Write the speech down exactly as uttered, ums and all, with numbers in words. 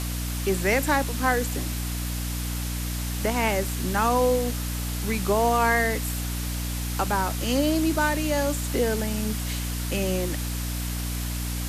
is that type of person that has no regards about anybody else's feelings and